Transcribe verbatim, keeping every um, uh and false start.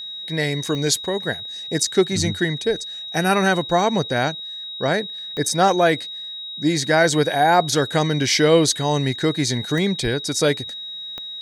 name from this program. It's Cookies mm-hmm. and Cream Tits. And I don't have a problem with that, right? It's not like these guys with abs are coming to shows calling me Cookies and Cream Tits. It's like,